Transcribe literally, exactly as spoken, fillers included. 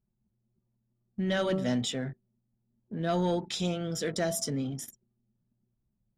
No adventure, no old kings or destinies.